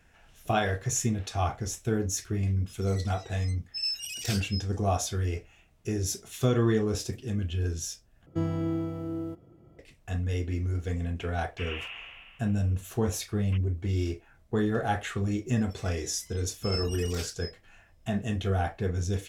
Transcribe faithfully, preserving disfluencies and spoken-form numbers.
Fire Casino Talka's third screen, for those not paying attention to the glossary, is photorealistic images and maybe moving and interactive. And then fourth screen would be where you're actually in a place that is photorealistic and interactive, as if